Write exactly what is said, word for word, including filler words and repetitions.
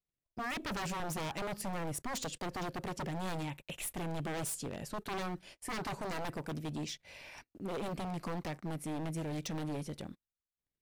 nepovažujem za emocionálny spúšťač, pretože to pre teba nie je nejak extrémne bolestivé. Sú to len, si len trochu námeko, keď vidíš intimný kontakt medzi, medzi rodičom a dieťaťom.